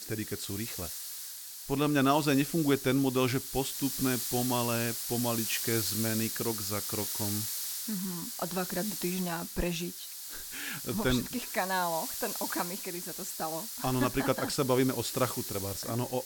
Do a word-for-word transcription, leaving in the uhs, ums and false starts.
vtedy, keď sú rýchle. Podľa mňa naozaj nefunguje ten model, že postupné, pomalé, pomaličké zmeny, krok za krokom. Uh-huh. A dvakrát do týždňa prežiť vo ten... všetkých kanáloch, ten okamih, kedy sa to stalo. Áno, napríklad, ak sa bavíme o strachu trebárs. Áno, o